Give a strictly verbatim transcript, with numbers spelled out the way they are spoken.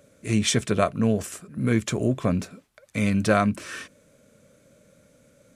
he shifted up north, moved to Auckland, and um,